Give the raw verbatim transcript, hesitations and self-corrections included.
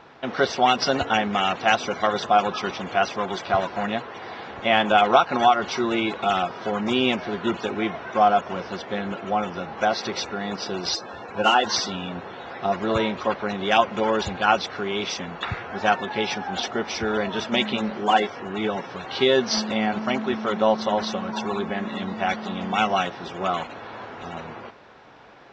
I'm Chris Swanson. I'm uh, pastor at Harvest Bible Church in Paso Robles, California. And uh, Rock and Water truly, uh, for me and for the group that we've brought up with, has been one of the best experiences that I've seen of really incorporating the outdoors and God's creation with application from Scripture and just making life real for kids and, frankly, for adults also. It's really been impacting in my life as well.